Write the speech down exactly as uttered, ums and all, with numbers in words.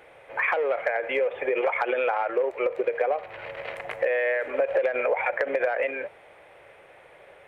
xal la raadiyo sidii loo xalin lahaa loo la guda galo ee مثلا waxa kamid ah in